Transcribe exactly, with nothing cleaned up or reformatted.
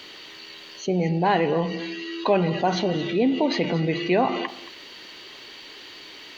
Sin embargo, con el paso del tiempo se convirtió